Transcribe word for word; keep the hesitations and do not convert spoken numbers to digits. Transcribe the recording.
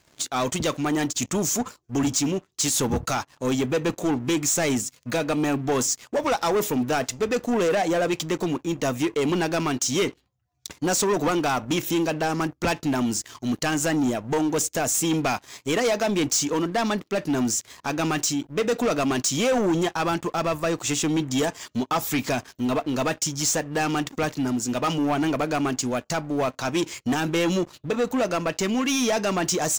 awo tujja kumanya nti kituufu buli kimu kisoboka. Oye Bebe Cool big size Gaga Male Boss. Wabula away from that, Bebe Cool era yalabikiddeko mu interview emu n'agamba nti ye nasobola kubanga beefinga Diamond Platnumz omu Tanzania Bongo Star Simba. Era yagambye nti ono Diamond Platnumz agamba nti Bebe Cool agamba nti yeewuunya abantu abavayo ku social media mu Africa nga, nga batijisa Diamond Platnumz nga bamuwana nga bagamba nti watabu wa kabi nambeemu. Bebe Cool agamba temuli, agamba nti